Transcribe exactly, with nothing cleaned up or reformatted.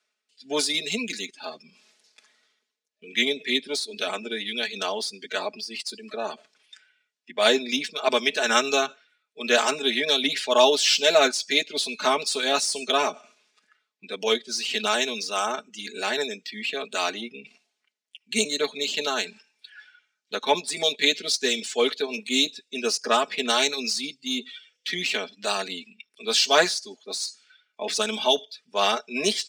wo sie ihn hingelegt haben. Nun gingen Petrus und der andere Jünger hinaus und begaben sich zu dem Grab. Die beiden liefen aber miteinander, und der andere Jünger lief voraus, schneller als Petrus, und kam zuerst zum Grab. Und er beugte sich hinein und sah die leinenen Tücher daliegen, ging jedoch nicht hinein. Da kommt Simon Petrus, der ihm folgte, und geht in das Grab hinein und sieht die Tücher daliegen. Und das Schweißtuch, das auf seinem Haupt war, nicht